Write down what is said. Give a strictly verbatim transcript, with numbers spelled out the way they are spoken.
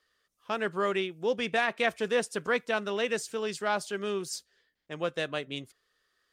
Hunter Brody. We'll be back after this to break down the latest Phillies roster moves and what that might mean